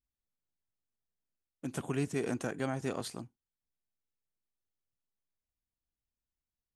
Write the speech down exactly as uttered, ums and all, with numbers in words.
انت كلية ايه؟ انت جامعة ايه اصلا؟